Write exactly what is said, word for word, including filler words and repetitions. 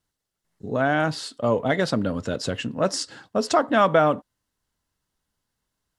Last, oh, I guess I'm done with that section. Let's let's talk now about